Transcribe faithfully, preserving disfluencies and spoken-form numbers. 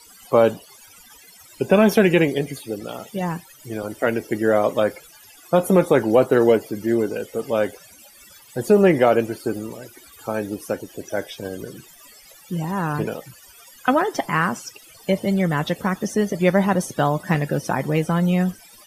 but but then I started getting interested in that. Yeah. You know, and trying to figure out like not so much like what there was to do with it, but like I certainly got interested in like kinds of psychic detection and yeah. You know. I wanted to ask if in your magic practices, have you ever had a spell kind of go sideways on you?